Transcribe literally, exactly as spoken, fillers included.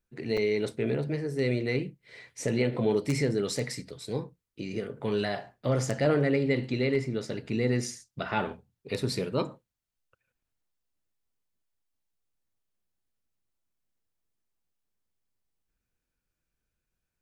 eh, los primeros meses de mi ley salían como noticias de los éxitos, ¿no? Y dijeron, con la, ahora sacaron la ley de alquileres y los alquileres bajaron. ¿Eso es cierto?